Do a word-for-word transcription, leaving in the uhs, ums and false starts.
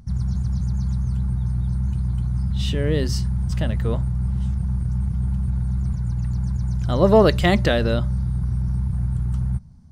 Sure is. It's kind of cool. I love all the cacti though.